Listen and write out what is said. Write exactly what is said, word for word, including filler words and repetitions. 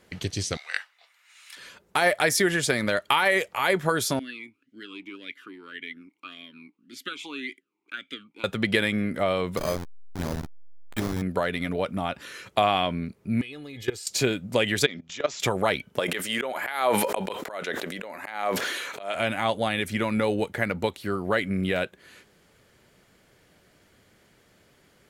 get you somewhere. I, I see what you're saying there. I, I personally really do like free writing, um, especially at the at the beginning of, of you know, doing writing and whatnot. Um, mainly just to, like you're saying, just to write. Like if you don't have a book project, if you don't have uh, an outline, if you don't know what kind of book you're writing yet,